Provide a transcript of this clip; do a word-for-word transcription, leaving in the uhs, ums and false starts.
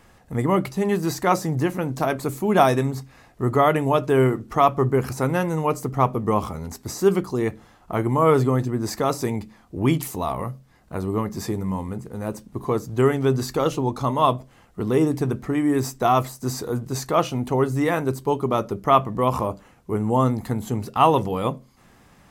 And the Gemara continues discussing different types of food items regarding what their proper birchas hanen and what's the proper bracha. And specifically, our Gemara is going to be discussing wheat flour, as we're going to see in a moment, and that's because during the discussion will come up related to the previous daf's dis- uh, discussion towards the end that spoke about the proper bracha when one consumes olive oil.